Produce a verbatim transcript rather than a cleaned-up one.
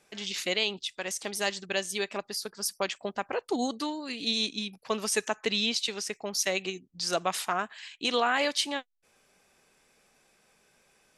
diferente, parece que a amizade do Brasil é aquela pessoa que você pode contar pra tudo e, e quando você tá triste você consegue desabafar, e lá eu tinha